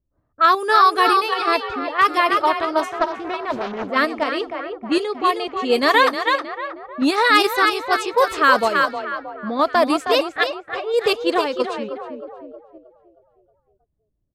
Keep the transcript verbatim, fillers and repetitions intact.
आउन अगाडि नै यहाँ ठुला गाडी अटाउन सकिँदैन भन्ने जानकारी दिनुपर्ने थिएन र? यहाँ आइसकेपछि पो थाहा भयो। म त रिसले आँखै देखिरहेको छु।